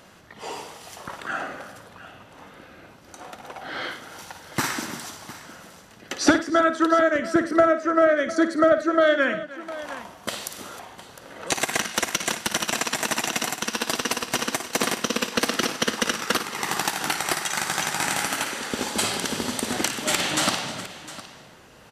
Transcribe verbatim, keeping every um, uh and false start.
Six minutes remaining, six minutes remaining, six minutes remaining.